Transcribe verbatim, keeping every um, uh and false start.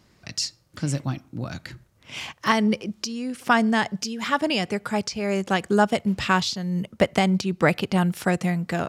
it because it won't work. And do you find that, do you have any other criteria like love it and passion, but then do you break it down further and go,